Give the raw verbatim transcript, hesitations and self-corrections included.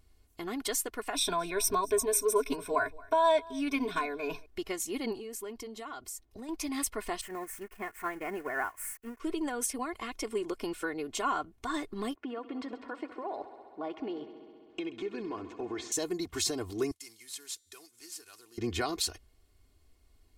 And I'm just the professional your small business was looking for. But you didn't hire me because you didn't use LinkedIn Jobs. LinkedIn has professionals you can't find anywhere else, including those who aren't actively looking for a new job, but might be open to the perfect role, like me. In a given month, over seventy percent of LinkedIn users don't visit other leading job sites.